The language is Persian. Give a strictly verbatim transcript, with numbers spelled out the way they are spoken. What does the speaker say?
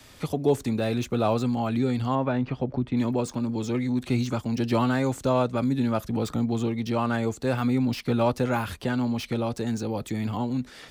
که خب گفتیم دلیلش به لحاظ مالی و اینها و اینکه خب کوتینیو بازیکن بزرگی بود که هیچ وقت اونجا جا نیافتاد و میدونی وقتی بازیکن بزرگی جا نیافته همه مشکلات رختکن و مشکلات انضباطی و اینها اون